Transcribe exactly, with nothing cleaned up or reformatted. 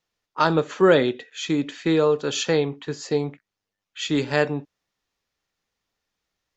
I'm afraid she'd feel ashamed to think she hadn't